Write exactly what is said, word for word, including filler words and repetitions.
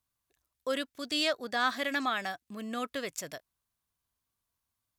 ഒരു പുതിയ ഉദാഹരണമാണ് മുന്നോട്ടുവെച്ചത്.